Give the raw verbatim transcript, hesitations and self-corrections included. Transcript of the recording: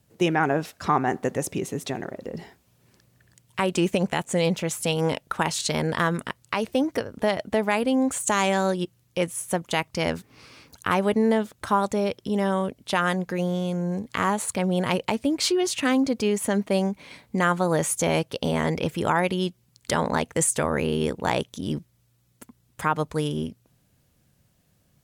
the amount of comment that this piece has generated? I do think that's an interesting question. Um, I think the, the writing style is subjective. I wouldn't have called it, you know, John Green-esque. I mean, I, I think she was trying to do something novelistic. And if you already don't like the story, like you probably